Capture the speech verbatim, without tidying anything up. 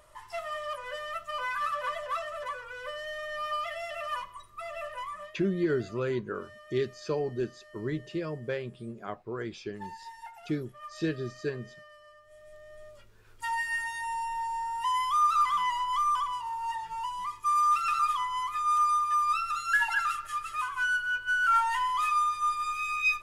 Two years later, it sold its retail banking operations to Citizens